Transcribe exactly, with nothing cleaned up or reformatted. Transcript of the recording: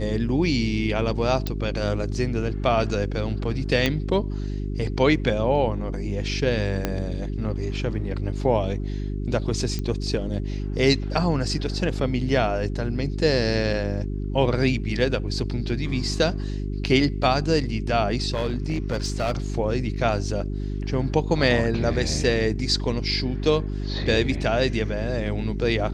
lui ha lavorato per l'azienda del padre per un po' di tempo e poi però non riesce non riesce a venirne fuori da questa situazione e ha una situazione familiare talmente orribile da questo punto di vista che il padre gli dà i soldi per star fuori di casa, cioè un po' come okay. l'avesse disconosciuto sì. per evitare di avere un ubriaco